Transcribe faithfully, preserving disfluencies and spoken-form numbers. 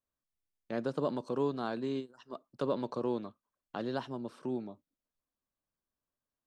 يعني ده طبق مكرونة عليه لحمة، طبق مكرونة عليه لحمة مفرومة.